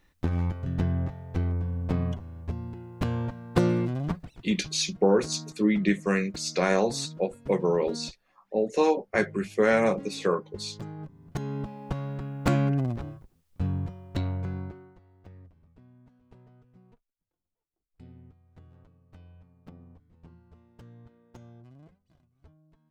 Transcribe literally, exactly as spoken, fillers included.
It supports three different styles of overalls, although I prefer the circles.